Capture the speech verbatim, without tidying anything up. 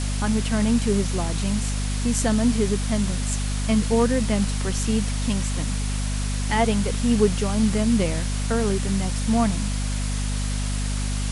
On returning to his lodgings, he summoned his attendants, and ordered them to proceed to Kingston, adding that he would join them there early the next morning.